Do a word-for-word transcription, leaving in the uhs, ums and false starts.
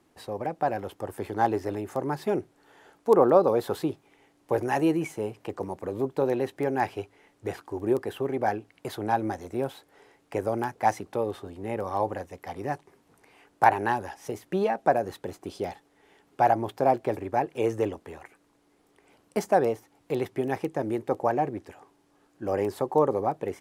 sobra para los profesionales de la información. Puro lodo, eso sí, pues nadie dice que como producto del espionaje descubrió que su rival es un alma de Dios que dona casi todo su dinero a obras de caridad. Para nada, se espía para desprestigiar, para mostrar que el rival es de lo peor. Esta vez, el espionaje también tocó al árbitro. Lorenzo Córdoba, presidente